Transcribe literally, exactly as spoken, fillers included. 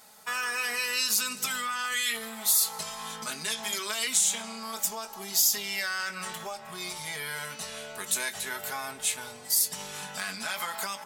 And through our ears, manipulation with what we see and what we hear. Protect your conscience and never compromise.